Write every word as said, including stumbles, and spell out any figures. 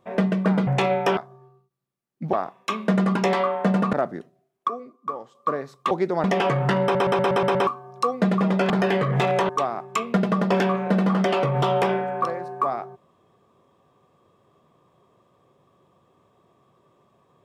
Va. Rápido. Un, dos, tres. Un poquito más. Un, va. Un, tres, va.